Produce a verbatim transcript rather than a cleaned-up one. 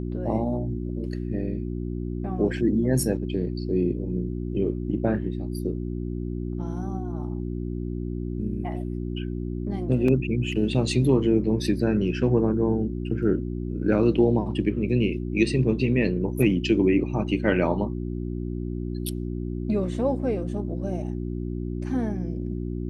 对。哦，OK，让我是 E S F J，所以我们有一半是相似的。啊，哎，嗯，那你觉得那你觉得平时像星座这个东西，在你生活当中就是聊得多吗？就比如说你跟你一个新朋友见面，你们会以这个为一个话题开始聊吗？有时候会，有时候不会，看